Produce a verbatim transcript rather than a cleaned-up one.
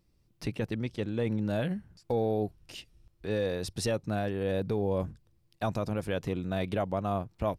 tycker att det är mycket lögner och eh, speciellt när då, jag antar att de refererar till när grabbarna prat,